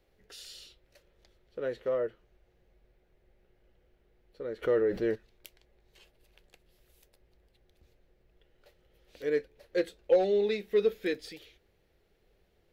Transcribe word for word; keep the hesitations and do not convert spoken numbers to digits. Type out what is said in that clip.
It's a nice card. It's a nice card right there. And it it's only for the Fitzy.